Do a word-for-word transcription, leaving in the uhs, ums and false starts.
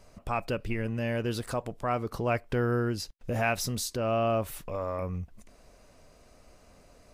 popped up here and there. There's a couple private collectors that have some stuff. Um,